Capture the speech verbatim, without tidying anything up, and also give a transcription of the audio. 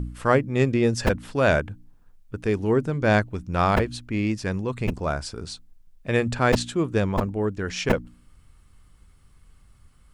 Frightened Indians had fled, but they lured them back with knives, beads, and looking glasses, and enticed two of them on board their ship.